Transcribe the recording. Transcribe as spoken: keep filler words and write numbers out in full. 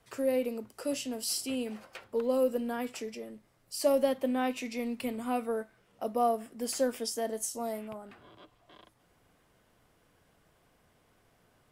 creating a cushion of steam below the nitrogen so that the nitrogen can hover above the surface that it's laying on.